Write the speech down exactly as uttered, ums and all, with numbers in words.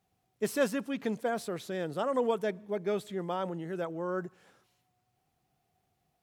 It says if we confess our sins. I don't know what that what goes through your mind when you hear that word.